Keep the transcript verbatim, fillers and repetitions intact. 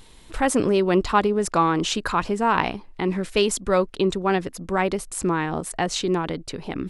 Presently, when Toddy was gone, she caught his eye, and her face broke into one of its brightest smiles as she nodded to him.